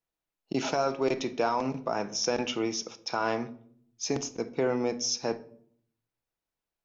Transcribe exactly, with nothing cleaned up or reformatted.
He felt weighted down by the centuries of time since the pyramids had